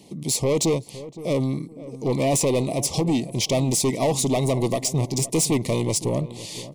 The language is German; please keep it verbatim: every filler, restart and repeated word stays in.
bis heute, ähm, O M R ist ja dann als Hobby entstanden, deswegen auch so langsam gewachsen, hatte das deswegen keine Investoren.